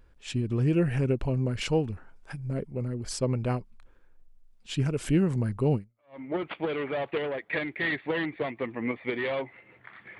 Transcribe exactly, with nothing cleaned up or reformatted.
She had laid her head upon my shoulder that night when I was summoned out. She had a fear of my going. Um, word splitters out there like Ken Case learned something from this video.